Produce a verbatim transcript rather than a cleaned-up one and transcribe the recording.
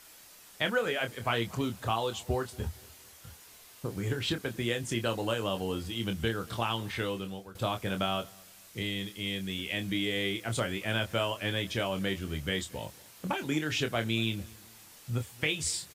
And really, if I include college sports, the, the leadership at the N C double A level is even bigger clown show than what we're talking about in in the N B A. I'm sorry, the N F L, N H L, and Major League Baseball. And by leadership, I mean the face